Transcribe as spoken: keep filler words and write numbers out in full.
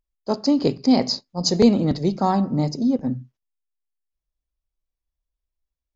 Dat tink ik net, want se binne yn it wykein net iepen.